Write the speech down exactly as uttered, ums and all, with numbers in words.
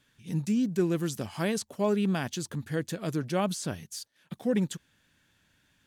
Indeed delivers the highest quality matches compared to other job sites, according to